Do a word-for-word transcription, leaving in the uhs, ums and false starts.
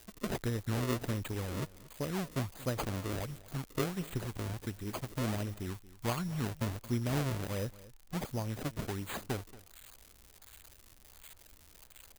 There is no return to Earth. Slaves and flesh and blood, and all the physical attributes of humanity, one human remain on Earth as long as the pool is full.